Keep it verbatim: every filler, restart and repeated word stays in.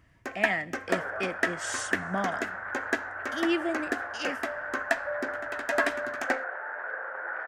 And if it is small, even if